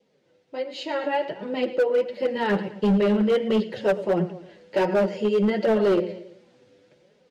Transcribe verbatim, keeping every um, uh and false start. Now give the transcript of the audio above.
Mae'n siarad am ei bywyd cynnar i mewn i'r meicroffon, gafodd hi Nadolig.